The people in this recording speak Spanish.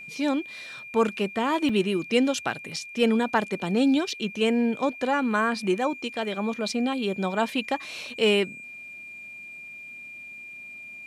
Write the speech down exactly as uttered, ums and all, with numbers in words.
porque está dividido, tiene dos partes. Tiene una parte para niños y tiene otra más didáctica, digámoslo así, y etnográfica. Eh,